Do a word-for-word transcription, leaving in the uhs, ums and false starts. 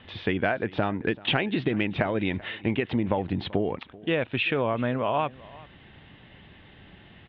to see that. It's um it changes their mentality and, and gets them involved in sport. Yeah, for sure. I mean, I